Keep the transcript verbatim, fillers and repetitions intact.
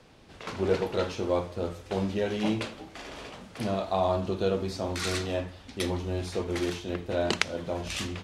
bude pokračovat v pondělí a do té doby samozřejmě je možné, že se objeví ještě některé další